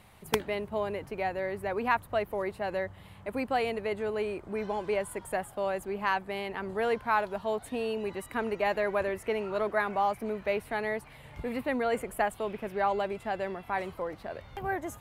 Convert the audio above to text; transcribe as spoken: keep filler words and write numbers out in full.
We've been pulling it together is that we have to play for each other. If we play individually, we won't be as successful as we have been. I'm really proud of the whole team. We just come together, whether it's getting little ground balls to move base runners. We've just been really successful because we all love each other and we're fighting for each other. We're just